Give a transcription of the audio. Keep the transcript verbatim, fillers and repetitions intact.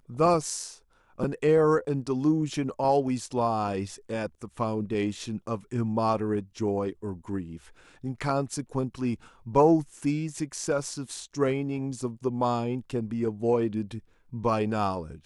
Thus, an error and delusion always lies at the foundation of immoderate joy or grief, and consequently both these excessive strainings of the mind can be avoided by knowledge.